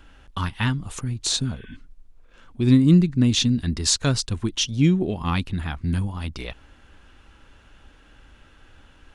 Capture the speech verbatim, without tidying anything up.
I am afraid so, with an indignation and disgust of which you or I can have no idea.